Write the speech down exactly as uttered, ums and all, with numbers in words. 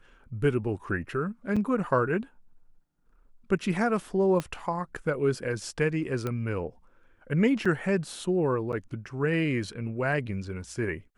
biddable creature, and good-hearted. But she had a flow of talk that was as steady as a mill, and made your head soar like the drays and wagons in a city.